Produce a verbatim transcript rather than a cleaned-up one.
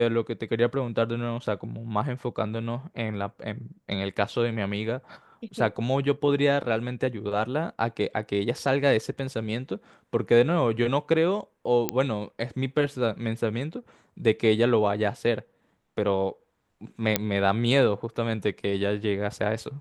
Eh, lo que te quería preguntar de nuevo, o sea, como más enfocándonos en la, en, en el caso de mi amiga, o sea, cómo yo podría realmente ayudarla a que, a que ella salga de ese pensamiento, porque de nuevo, yo no creo, o bueno, es mi persa- pensamiento de que ella lo vaya a hacer, pero me, me da miedo justamente que ella llegase a eso.